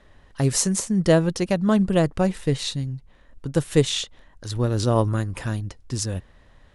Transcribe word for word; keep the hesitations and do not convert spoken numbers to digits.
I have since endeavoured to get my bread by fishing, but the fish, as well as all mankind, desert.